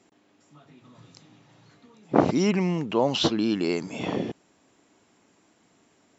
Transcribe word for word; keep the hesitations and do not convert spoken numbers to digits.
фильм дом с лилиями